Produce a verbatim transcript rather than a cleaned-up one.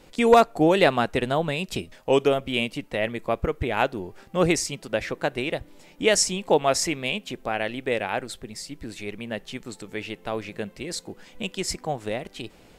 que o acolha maternalmente ou do ambiente térmico apropriado no recinto da chocadeira, e assim como a semente para liberar os princípios germinativos do vegetal gigantesco em que se converte,